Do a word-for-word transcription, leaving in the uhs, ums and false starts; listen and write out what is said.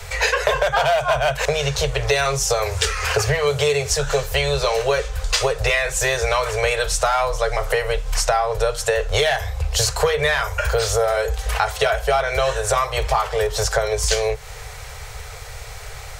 We need to keep it down some, because people are getting too confused on what what dance is and all these made-up styles, like my favorite style, dubstep. Yeah, just quit now, because uh, if y'all if y'all don't know, the zombie apocalypse is coming soon.